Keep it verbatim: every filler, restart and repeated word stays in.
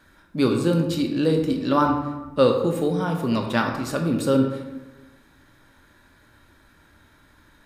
Biểu dương chị Lê Thị Loan ở khu phố hai, phường Ngọc Trạo, thị xã Bỉm Sơn